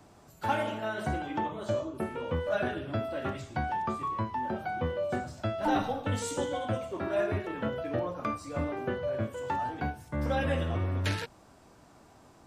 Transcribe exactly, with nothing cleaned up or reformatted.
彼に関してもいろんな話があるんですけど、プライベートでもふたりで飯食ったりもしてて、みんな仲良くしました。ただ本当に仕事の時とプライベートで持ってるもの感が違うなと思ったタイプの人は初めてです。プライベートの